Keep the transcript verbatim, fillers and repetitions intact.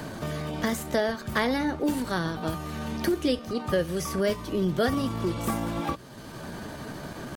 Pasteur Alain Ouvrard. Toute l'équipe vous souhaite une bonne écoute.